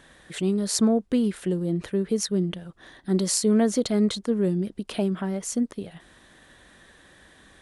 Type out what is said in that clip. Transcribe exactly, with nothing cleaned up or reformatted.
A small bee flew in through his window, and as soon as it entered the room it became Hyacinthia.